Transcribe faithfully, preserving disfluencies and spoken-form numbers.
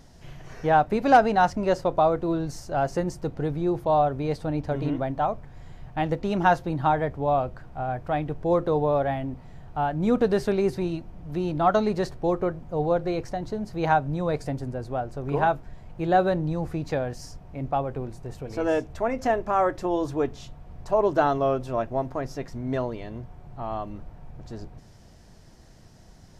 Yeah, people have been asking us for power tools uh, since the preview for V S twenty thirteen mm-hmm. went out, and the team has been hard at work uh, trying to port over. And uh, new to this release, we we not only just ported over the extensions, we have new extensions as well. So we cool. have eleven new features in Power Tools this release. So the twenty ten Power Tools, which total downloads are like one point six million, um, which is